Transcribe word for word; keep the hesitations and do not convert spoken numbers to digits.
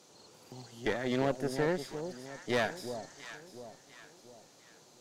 Yeah, you know what this is? Yes.